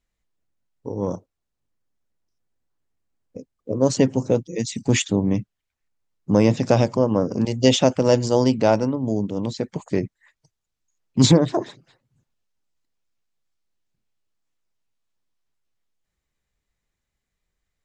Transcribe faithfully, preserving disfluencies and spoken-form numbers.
Pô, eu não sei porque eu tenho esse costume. Manhã fica reclamando de deixar a televisão ligada no mundo. Eu não sei por quê.